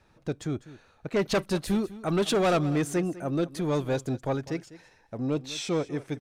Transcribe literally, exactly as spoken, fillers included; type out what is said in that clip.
Chapter two. Okay, chapter two. I'm not sure what I'm missing. I'm not too well versed in politics. I'm not sure if it's